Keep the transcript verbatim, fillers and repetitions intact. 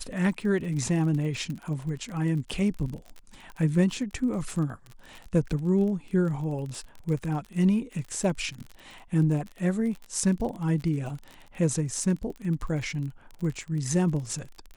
accurate examination of which I am capable, I venture to affirm that the rule here holds without any exception, and that every simple idea has a simple impression which resembles it,